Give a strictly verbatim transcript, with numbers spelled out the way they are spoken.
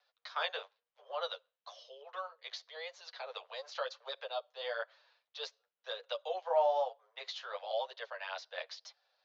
kind of one of the colder experiences. Kind of the wind starts whipping up there. Just the the overall mixture of all the different aspects.